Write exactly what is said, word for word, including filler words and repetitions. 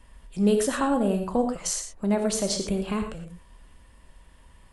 It makes a holiday in Colchis whenever such a thing happens.